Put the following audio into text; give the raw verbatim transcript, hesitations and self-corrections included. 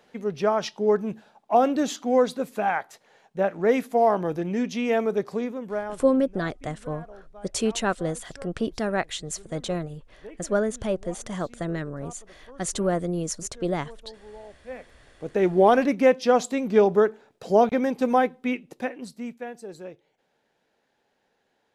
receiver Josh Gordon underscores the fact that Ray Farmer, the new G M of the Cleveland Browns... Before midnight, therefore, the two travellers had complete directions for their journey, as well as papers to help their memories as to where the news was to be left. But they wanted to get Justin Gilbert, plug him into Mike Pettine's defense as a